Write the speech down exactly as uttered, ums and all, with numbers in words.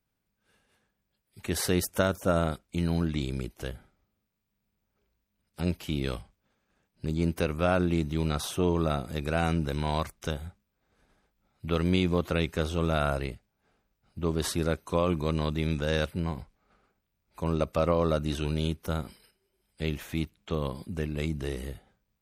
che sei stata in un limite. Anch'io, negli intervalli di una sola e grande morte, dormivo tra i casolari, dove si raccolgono d'inverno con la parola disunita e il fitto delle idee.